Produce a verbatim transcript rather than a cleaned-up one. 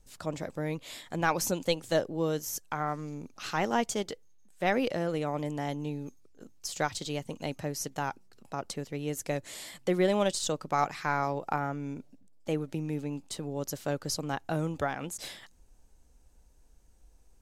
for contract brewing, and that was something that was um, highlighted very early on in their new strategy. I think they posted that about two or three years ago. They really wanted to talk about how um, they would be moving towards a focus on their own brands.